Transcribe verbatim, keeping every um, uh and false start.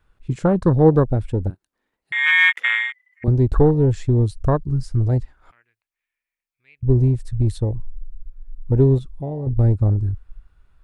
She tried to hold up after that. When they told her she was thoughtless and light-hearted, made believe to be so, but it was all a bygone then.